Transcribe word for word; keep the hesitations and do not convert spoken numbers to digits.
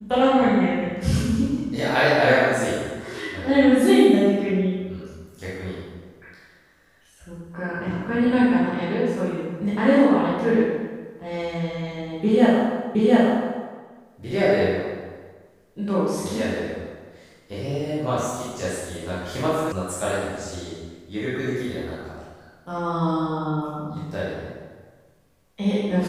ドラマにやる。いや、あれ、あれはむずい。あれむずいんだ、逆に。うん、逆に。そっか。他になんかやるそういう。ね、あれもあれ、プール。えー、ビリヤード。ビリヤービリヤードやるの？ド。どう好き？ビリヤードやるの？えー、まあ好きっちゃ好き。なんか暇つぶすの疲れないし、ゆるくできるよ、なんか。あー。ゆったりね。え、なんか